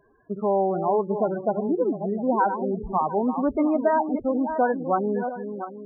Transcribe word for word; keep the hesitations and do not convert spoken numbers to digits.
control and all of this other stuff, and he didn't really have any problems with any of that until he started running